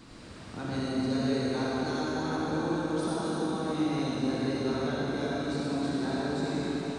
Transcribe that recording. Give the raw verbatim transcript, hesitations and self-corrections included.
અને જ્યારે